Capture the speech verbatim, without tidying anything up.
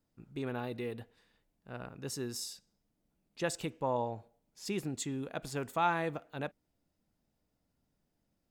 Beam and I did. Uh, this is Just Kickball Season two, Episode five, an ep-